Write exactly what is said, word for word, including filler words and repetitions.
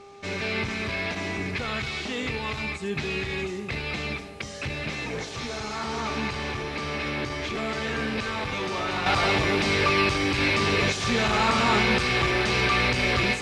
Does she want to be strong? You're in another world. Strong.